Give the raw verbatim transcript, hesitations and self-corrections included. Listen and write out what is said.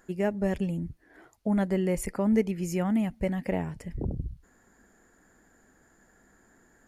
Liga Berlin, una delle seconde divisioni appena create.